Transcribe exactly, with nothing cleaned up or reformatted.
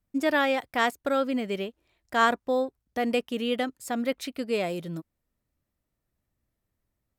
ചാലഞ്ചറായ കാസ്പറോവിനെതിരെ Karpov തന്റെ കിരീടം സംരക്ഷിക്കുകയായിരുന്നു.